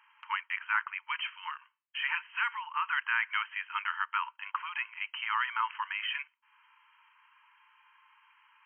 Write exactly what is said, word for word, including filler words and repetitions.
Point exactly which form? She has several other diagnoses under her belt, including a Chiari malformation.